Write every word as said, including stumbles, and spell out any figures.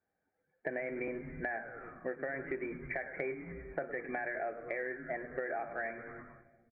The name means nest, referring to the tractate's subject matter of heirs and bird offerings.